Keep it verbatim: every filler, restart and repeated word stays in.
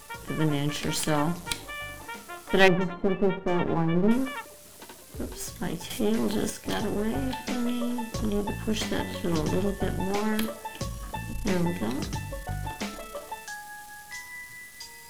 of an inch or so. But I just simply start winding. Oops, my tail just got away from me. I need to push that through a little bit more. There we go.